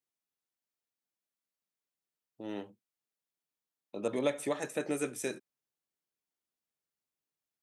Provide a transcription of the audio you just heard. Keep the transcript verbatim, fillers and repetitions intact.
إمم. ده بيقول لك في واحد فات نزل بس